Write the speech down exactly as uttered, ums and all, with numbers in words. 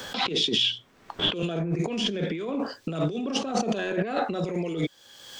άσκησης των αρνητικών συνεπειών να μπουν μπροστά αυτά τα έργα, να δρομολογήσουν